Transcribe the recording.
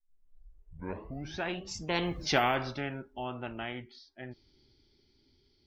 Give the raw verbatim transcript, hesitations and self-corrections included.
The Hussites then charged in on the knights and